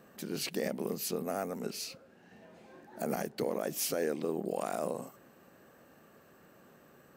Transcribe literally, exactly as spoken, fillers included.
to this Gamblers Anonymous, and I thought I'd say a little while